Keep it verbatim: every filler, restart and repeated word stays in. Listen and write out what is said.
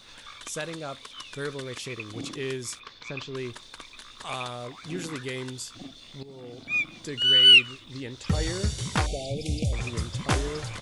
setting up variable rate shading, which is essentially uh, usually games will degrade the entire quality of the entire